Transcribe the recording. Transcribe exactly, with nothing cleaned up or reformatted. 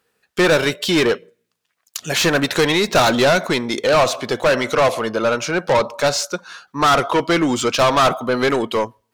per arricchire la scena Bitcoin in Italia. Quindi è ospite qua ai microfoni dell'Arancione Podcast Marco Peluso. Ciao Marco, benvenuto.